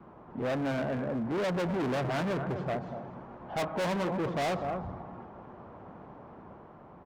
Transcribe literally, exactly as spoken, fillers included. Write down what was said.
لأن الدية بديلة عن القصاص، حقهم القصاص